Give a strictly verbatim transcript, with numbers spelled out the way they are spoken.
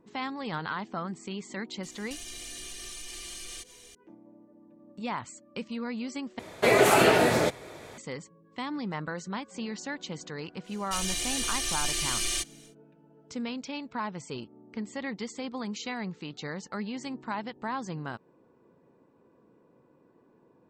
Family on iPhone. See search history. Yes, if you are using family members might see your search history if you are on the same iCloud account. To maintain privacy, consider disabling sharing features or using private browsing mode.